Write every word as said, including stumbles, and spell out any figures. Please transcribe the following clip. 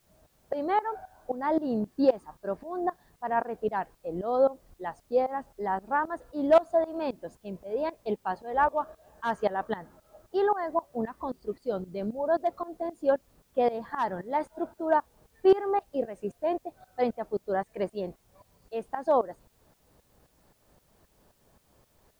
Primero, una limpieza profunda para retirar el lodo, las piedras, las ramas y los sedimentos que impedían el paso del agua hacia la planta. Y luego una construcción de muros de contención que dejaron la estructura firme y resistente frente a futuras crecientes. Estas obras